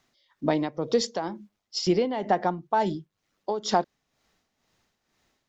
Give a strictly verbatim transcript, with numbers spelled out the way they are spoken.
Baina protesta, sirena eta kanpai hots